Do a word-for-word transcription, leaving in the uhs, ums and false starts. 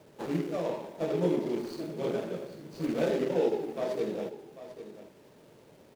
不要他的梦想醒过来了，醒来以后发现他发现他